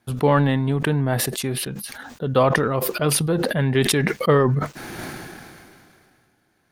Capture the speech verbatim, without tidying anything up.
was born in Newton, Massachusetts, the daughter of Elizabeth and Richard Erb.